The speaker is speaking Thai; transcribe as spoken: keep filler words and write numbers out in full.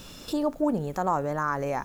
พี่ก็พูดอย่างนี้ตลอดเวลาเลยอะ